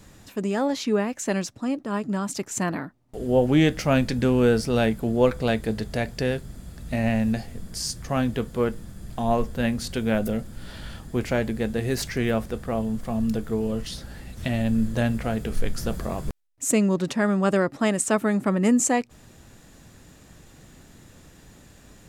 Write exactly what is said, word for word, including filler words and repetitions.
For the L S U Ag Center's Plant Diagnostic Center. What we are trying to do is like work like a detective, and it's trying to put all things together. We try to get the history of the problem from the growers and then try to fix the problem. Singh will determine whether a plant is suffering from an insect